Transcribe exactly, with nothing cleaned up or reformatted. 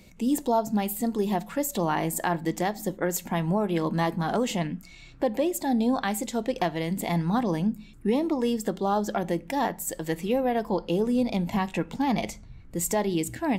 These blobs might simply have crystallized out of the depths of Earth's primordial magma ocean, but based on new isotopic evidence and modeling, Yuan believes the blobs are the guts of the theoretical alien impactor planet. The study is currently